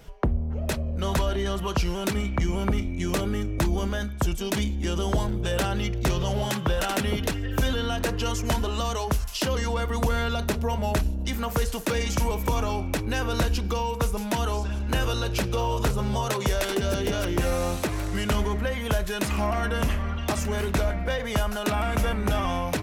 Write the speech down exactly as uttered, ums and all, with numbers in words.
Nobody else but you and me, you and me, you and me. We were meant to, to be. You're the one that I need, you're the one that I need. Feeling like I just won the lotto. Show you everywhere like the promo. If not face to face, through a photo. Never let you go, that's the motto. Never let you go, that's the motto. Yeah, yeah, yeah, yeah. Me no go play you like James Harden. I swear to God, baby, I'm not like them, no.